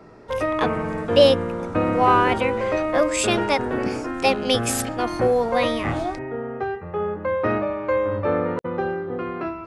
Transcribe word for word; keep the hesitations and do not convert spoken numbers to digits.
A big water ocean that, that makes the whole land.